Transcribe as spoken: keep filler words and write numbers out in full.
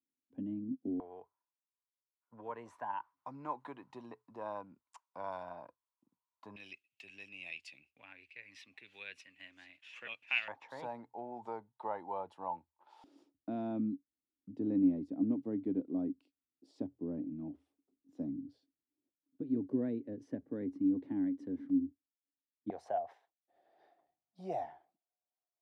happening, or what is that? I'm not good at deli- um, uh, del- delineating. Wow, you're getting some good words in here, mate. Preparatory. Saying all the great words wrong. Um, delineating. I'm not very good at like separating off things. But you're great at separating your character from yourself. Yeah.